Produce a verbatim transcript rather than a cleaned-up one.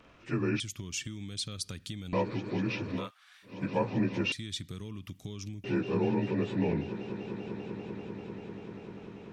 και του οσίου μέσα στα κείμενα του πολύ συχνά υπάρχουν ηγεσίες υπερόλου του κόσμου και υπερόλων των εθνών.